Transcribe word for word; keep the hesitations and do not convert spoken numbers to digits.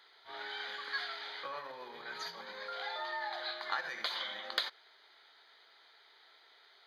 Oh, that's funny. I think it's funny.